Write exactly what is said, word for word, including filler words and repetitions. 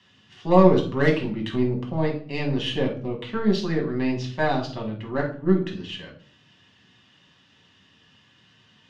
Flow is breaking between the point and the ship, though curiously it remains fast on a direct route to the ship.